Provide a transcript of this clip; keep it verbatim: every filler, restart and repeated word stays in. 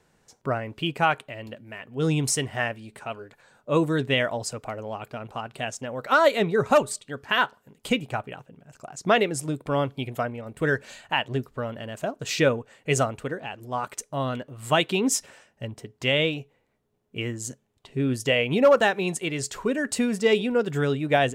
Brian Peacock and Matt Williamson have you covered over there, also part of the Locked On Podcast Network. I am your host, your pal, and the kid you copied off in math class. My name is Luke Braun. You can find me on Twitter at Luke Braun N F L. The show is on Twitter at Locked On Vikings, and today is Tuesday. And you know what that means. It is Twitter Tuesday. You know the drill. You guys